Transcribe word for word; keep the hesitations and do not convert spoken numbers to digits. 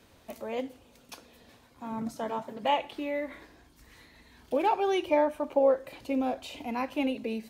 bread. Um, start off in the back here. We don't really care for pork too much, and I can't eat beef